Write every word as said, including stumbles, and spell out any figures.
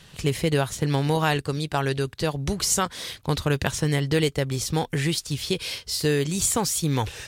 Les faits de harcèlement moral commis par le docteur Bouxin contre le personnel de l'établissement justifiaient ce licenciement.